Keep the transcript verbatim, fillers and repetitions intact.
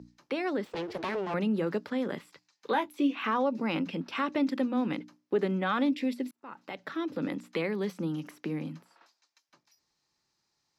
They're listening to their morning yoga playlist. Let's see how a brand can tap into the moment with a non-intrusive spot that complements their listening experience.